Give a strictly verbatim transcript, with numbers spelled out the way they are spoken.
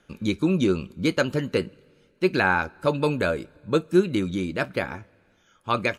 Việc cúng dường với tâm thanh tịnh, tức là không mong đợi bất cứ điều gì đáp trả. Họ gặt